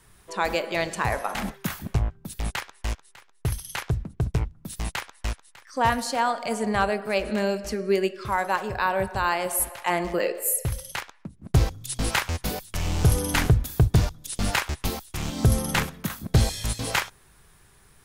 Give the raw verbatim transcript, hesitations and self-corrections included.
Target your entire bum. Clamshell is another great move to really carve out your outer thighs and glutes.